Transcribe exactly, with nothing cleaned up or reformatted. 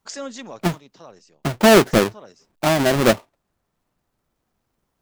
学生のジムは基本的にタダですよ。タダですか？タダです。ああ、なるほど。